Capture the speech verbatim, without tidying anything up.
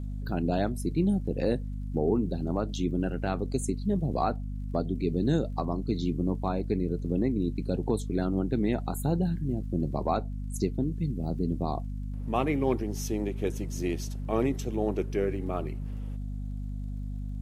කණ්ඩායම් සිටින අතර මොවුන් ධනවත් ජීවන රටාවක සිටින බවත් බදු ගෙවන අවංක ජීවනෝපායක නිරත වන නීතිකරුක ඔස්ට්‍රේලියානුවන්ට මේ අසාධාරණයක් වන බවත් ස්ටෙෆන් පෙන්වා දෙනවා. Money laundering syndicates exist only to launder dirty money.